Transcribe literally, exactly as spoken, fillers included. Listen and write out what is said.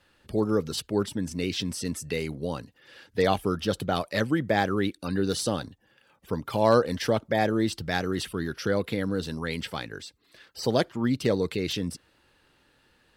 Supporter of the Sportsman's Nation since day one. They offer just about every battery under the sun, from car and truck batteries to batteries for your trail cameras and rangefinders. Select retail locations